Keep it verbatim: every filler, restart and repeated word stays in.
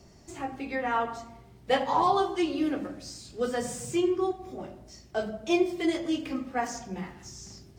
have figured out that all of the universe was a single point of infinitely compressed mass.